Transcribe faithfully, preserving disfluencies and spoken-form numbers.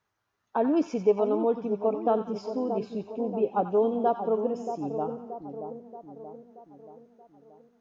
A lui si devono molti importanti studi sui tubi ad onda progressiva.